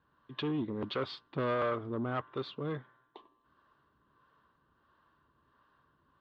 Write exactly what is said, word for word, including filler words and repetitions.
too, you can adjust uh, the map this way.